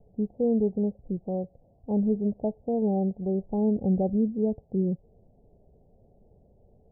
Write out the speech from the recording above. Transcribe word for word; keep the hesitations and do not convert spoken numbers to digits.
future indigenous peoples, on whose ancestral lands Wayfarm and W G X D